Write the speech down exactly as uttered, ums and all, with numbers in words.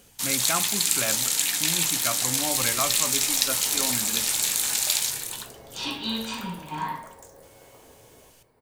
Nei campus club significa promuovere l'alfabetizzazione delle